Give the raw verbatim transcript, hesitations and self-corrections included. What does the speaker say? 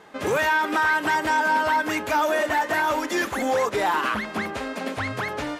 Wea mana nalalamika we dada uji kuoga.